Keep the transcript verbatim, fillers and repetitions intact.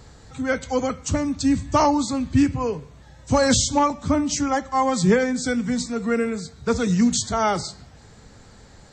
Evacuate over twenty thousand people. For a small country like ours here in Saint Vincent and the Grenadines, that's a huge task.